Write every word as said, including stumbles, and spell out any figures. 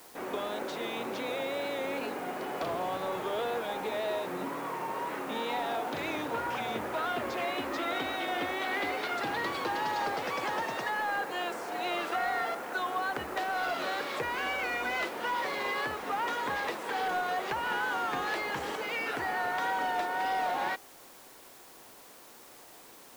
But changing all over again. Yeah, we will keep on changing. Just like another season, the one another day without you by my side. Oh, you see that.